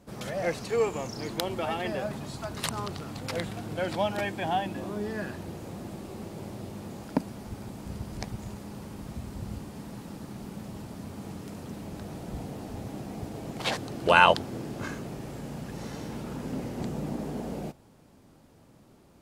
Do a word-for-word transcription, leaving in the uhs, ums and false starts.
There's two of them. There's one behind right it. Just stuck his nose up. There's, there's one right behind it. Oh, yeah. Wow.